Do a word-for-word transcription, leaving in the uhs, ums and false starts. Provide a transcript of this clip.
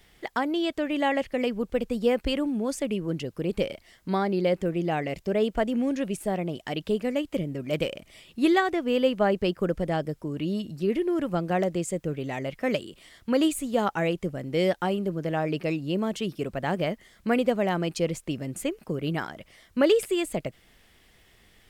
அந்நிய தொழிலாளர்களை உட்படுத்திய பெரும் மோசடி ஒன்று குறித்து மாநில தொழிலாளர் துறை பதிமூன்று விசாரணை அறிக்கைகளை திறந்துள்ளது. இல்லாத வேலைவாய்ப்பை கொடுப்பதாக கூறி எழுநூறு வங்காளதேச தொழிலாளர்களை மலேசியா அழைத்து வந்து ஐந்து முதலாளிகள் ஏமாற்றியிருப்பதாக மனிதவள அமைச்சர் ஸ்டீவன் சிம் கூறினார். மலேசிய சட்ட